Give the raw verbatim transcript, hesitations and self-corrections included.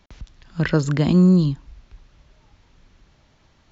разгони